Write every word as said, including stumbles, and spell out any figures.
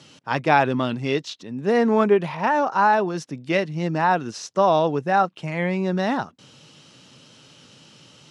I got him unhitched and then wondered how I was to get him out of the stall without carrying him out.